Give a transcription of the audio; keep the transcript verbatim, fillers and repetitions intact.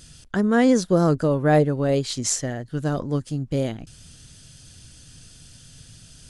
"I might as well go right away," she said, without looking back.